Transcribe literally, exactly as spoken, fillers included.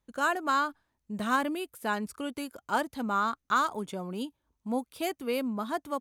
ભૂતકાળમાં, ધાર્મિક સાંસ્કૃતિક અર્થમાં આ ઉજવણી મુખ્યત્વે મહત્વપૂર્ણ